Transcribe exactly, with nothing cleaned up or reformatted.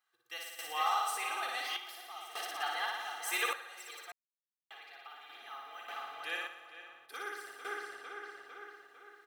d'espoir. C'est l'O M S, j'ai écouté passer la semaine dernière, c'est l'O M S qui a avec la pandémie en moins de deux, deux, deux, deux, deux.